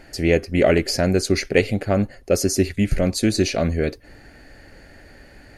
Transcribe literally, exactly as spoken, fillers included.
wie Alexander so sprechen kann, dass es sich wie Französisch anhört.